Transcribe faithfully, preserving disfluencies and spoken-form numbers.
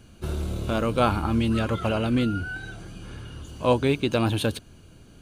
barokah, amin ya robbal alamin. Oke, kita langsung saja.